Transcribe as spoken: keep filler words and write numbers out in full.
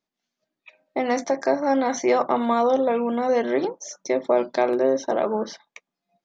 En esta casa nació Amado Laguna de Rins, que fue alcalde de Zaragoza.